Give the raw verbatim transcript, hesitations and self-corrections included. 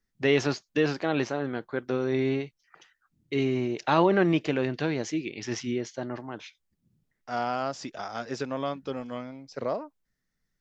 De esos, de esos canales también me acuerdo de... eh, ah, bueno, Nickelodeon todavía sigue, ese sí está normal. Ah, sí, ah, ¿ese no lo han, no lo han cerrado?